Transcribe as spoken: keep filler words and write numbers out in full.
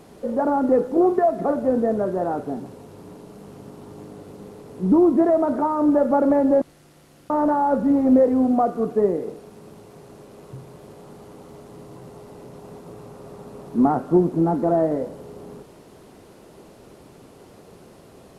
दरा दे कूंडे खड़के दे नजर आते हैं। दूसरे मकाम दे फरमेंदे आसी मेरी उम्मत उते महसूस न करे